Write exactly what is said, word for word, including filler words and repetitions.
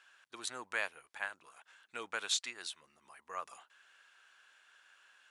There was no better paddler, no better steersman than my brother.